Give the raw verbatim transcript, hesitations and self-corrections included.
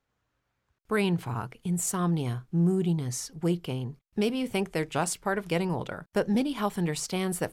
Brain fog, insomnia, moodiness, weight gain. Maybe you think they're just part of getting older, but MIDI Health understands that